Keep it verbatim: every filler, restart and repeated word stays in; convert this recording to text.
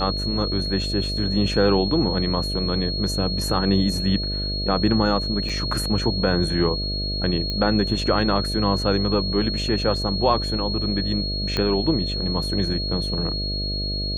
hayatınla özdeşleştirdiğin şeyler oldu mu animasyonda? Hani mesela bir sahneyi izleyip ya benim hayatımdaki şu kısma çok benziyor. Hani ben de keşke aynı aksiyonu alsaydım ya da böyle bir şey yaşarsam bu aksiyonu alırdım dediğin bir şeyler oldu mu hiç animasyon izledikten sonra?